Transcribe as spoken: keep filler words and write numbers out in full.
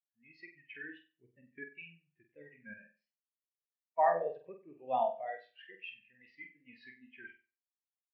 new signatures within fifteen to thirty minutes. Firewalls equipped with Wildfire subscription can receive the new signatures